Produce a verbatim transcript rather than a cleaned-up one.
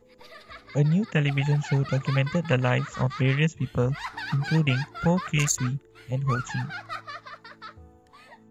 A new television show documented the lives of various people, including Po Kay Swee and Ho Ching.